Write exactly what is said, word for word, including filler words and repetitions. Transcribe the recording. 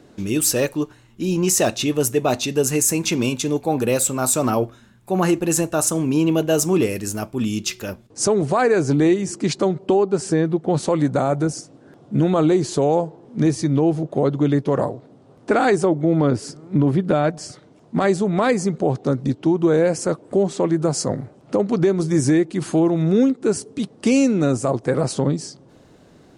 meio século e iniciativas debatidas recentemente no Congresso Nacional, como a representação mínima das mulheres na política. São várias leis que estão todas sendo consolidadas numa lei só, nesse novo Código Eleitoral. Traz algumas novidades, mas o mais importante de tudo é essa consolidação. Então podemos dizer que foram muitas pequenas alterações